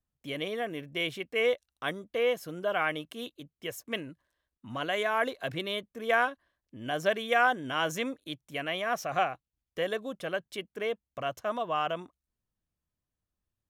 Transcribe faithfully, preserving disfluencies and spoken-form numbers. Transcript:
इत्यनेन निर्देशिते अन्टे सुन्दराणिकी इत्यस्मिन् मलयाळिअभिनेत्र्या नज़रिया नाज़िम् इत्यनया सह तेलुगुचलच्चित्रे प्रथमवारम्